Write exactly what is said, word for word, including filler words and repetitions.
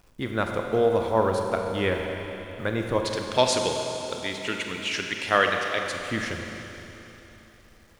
Even after all the horrors of that year, many thought it impossible that these judgments should be carried into execution.